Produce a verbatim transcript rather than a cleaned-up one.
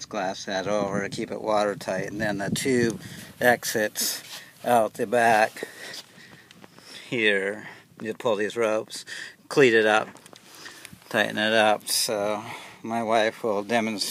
glass that over to keep it watertight, and then the tube exits out the back here. You pull these ropes, cleat it up, tighten it up. So my wife will demonstrate